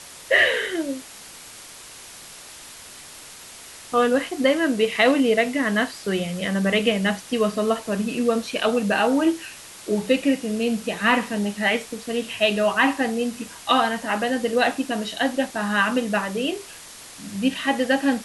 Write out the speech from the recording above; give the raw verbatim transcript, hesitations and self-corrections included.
هو الواحد دايما بيحاول يرجع نفسه، يعني انا براجع نفسي واصلح طريقي وامشي اول باول. وفكرة ان انت عارفة انك عايز توصلي لحاجة، وعارفة ان انت اه انا تعبانة دلوقتي فمش قادرة فهعمل بعدين، دي في حد ذاتها